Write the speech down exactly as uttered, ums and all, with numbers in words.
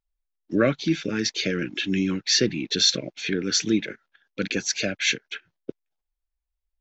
Rocky flies Karen to New York City to stop Fearless Leader, but gets captured.